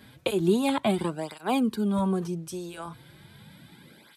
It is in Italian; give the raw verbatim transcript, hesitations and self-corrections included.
Elia era veramente un uomo di Dio.